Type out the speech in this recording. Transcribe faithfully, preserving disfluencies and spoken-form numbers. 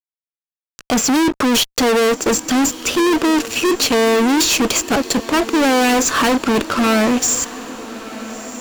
As we push towards a sustainable future, we should start to popularize hybrid cars.